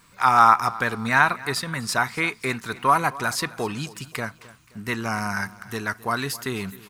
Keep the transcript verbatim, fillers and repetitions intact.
a, a permear ese mensaje entre toda la clase política de la, de la cual este,